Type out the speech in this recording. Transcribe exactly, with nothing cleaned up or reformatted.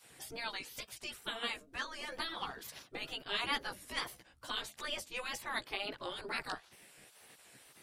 It's nearly sixty-five billion dollars, making Ida the fifth costliest U S hurricane on record.